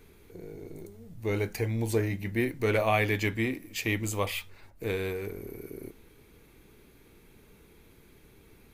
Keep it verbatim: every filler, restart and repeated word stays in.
böyle Temmuz ayı gibi böyle ailece bir şeyimiz var. Ee,